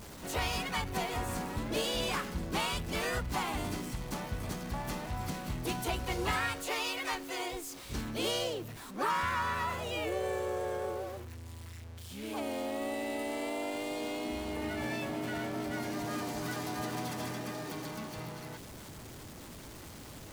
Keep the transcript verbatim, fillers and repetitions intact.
Train of Memphis, Mia, make new plans. You take the night train to Memphis, leave while you can.